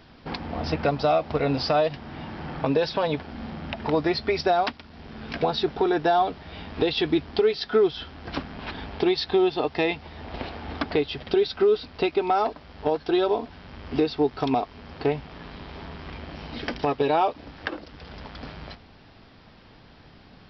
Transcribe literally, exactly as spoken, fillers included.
Once it comes out, put it on the side. On this one, you pull this piece down. Once you pull it down, there should be three screws. Three screws, okay. Okay, three screws. Take them out, all three of them. This will come out, okay. Pop it out.